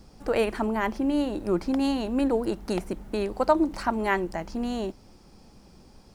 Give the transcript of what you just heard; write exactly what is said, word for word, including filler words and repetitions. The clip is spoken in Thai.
ตัวเองทำงานที่นี่อยู่ที่นี่ไม่รู้อีกกี่สิบปีก็ต้องทำงานแต่ที่นี่